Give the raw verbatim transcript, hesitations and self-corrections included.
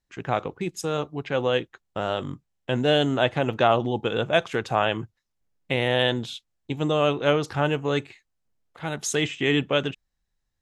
Chicago pizza, which I like. Um, and then I kind of got a little bit of extra time. And even though I, I was kind of like kind of satiated by the